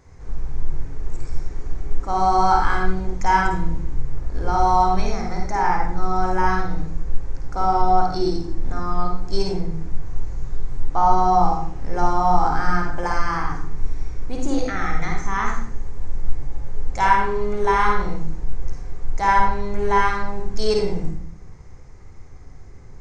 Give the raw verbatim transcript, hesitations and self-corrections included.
กออังกังรอไม่หันอากาศงอลังกออีนอกินปอลออาปลาวิธีอ่านนะคะกำลังกำลังกิน